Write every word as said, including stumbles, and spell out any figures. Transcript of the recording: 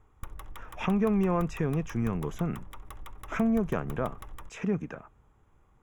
환경미화원 채용에 중요한 것은 학력이 아니라 체력이다.